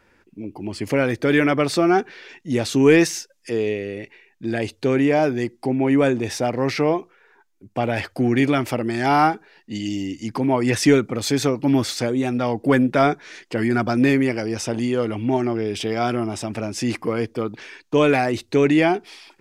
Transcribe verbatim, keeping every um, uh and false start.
como si fuera la historia de una persona, y a su vez eh, la historia de cómo iba el desarrollo para descubrir la enfermedad y, y cómo había sido el proceso, cómo se habían dado cuenta que había una pandemia, que había salido los monos que llegaron a San Francisco, esto, toda la historia